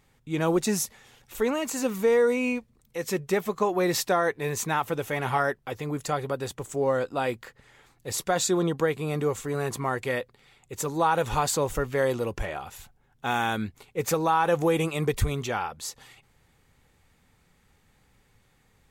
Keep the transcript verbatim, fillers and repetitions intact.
you know, which is, freelance is a very, it's a difficult way to start, and it's not for the faint of heart. I think we've talked about this before, like, especially when you're breaking into a freelance market, it's a lot of hustle for very little payoff. Um, it's a lot of waiting in between jobs.